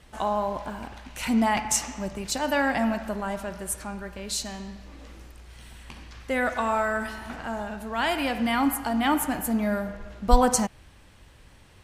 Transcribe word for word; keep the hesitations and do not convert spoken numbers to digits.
all uh, connect with each other and with the life of this congregation. There are a variety of announce- announcements in your bulletin.